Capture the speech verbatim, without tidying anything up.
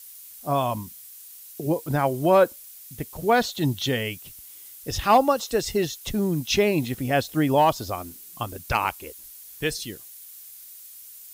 Um, wh- now what the question, Jake, is how much does his tune change if he has three losses on, on the docket this year?